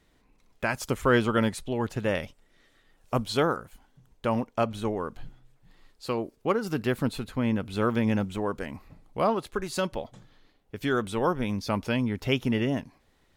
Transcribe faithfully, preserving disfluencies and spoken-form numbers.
That's the phrase we're going to explore today. Observe, don't absorb. So what is the difference between observing and absorbing? Well, it's pretty simple. If you're absorbing something, you're taking it in.